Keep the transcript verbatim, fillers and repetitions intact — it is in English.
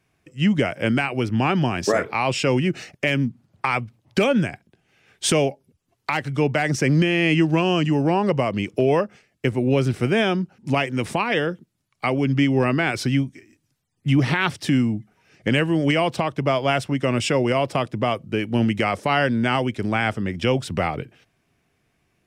you got. And that was my mindset. Right. I'll show you. And I've done that. So I could go back and say, man, you're wrong. You were wrong about me. Or if it wasn't for them lighting the fire, I wouldn't be where I'm at. So you you have to, and everyone, we all talked about last week on a show, we all talked about the, when we got fired, and now we can laugh and make jokes about it.